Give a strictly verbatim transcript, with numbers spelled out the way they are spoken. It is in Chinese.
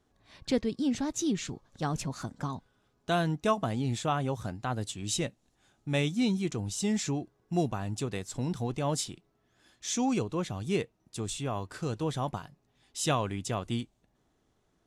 这对印刷技术要求很高。但雕版印刷有很大的局限，每印一种新书，木板就得从头雕起，书有多少页就需要刻多少版，效率较低。